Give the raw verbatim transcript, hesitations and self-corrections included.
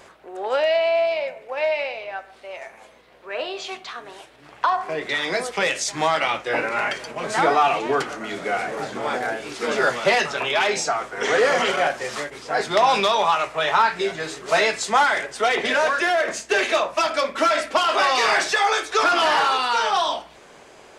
Way, way up there. Raise your tummy up. Hey, gang, let's play it smart out there tonight. I want to see a lot of work from you guys. Come on, guys. Put your heads on the ice out there, will you? You got this, guys, we all know how to play hockey. Just play it smart. That's right. Get up there and stick 'em. Fuck 'em, Christ, pop. Right, give it a shot. Let's go. Come on. Let's go.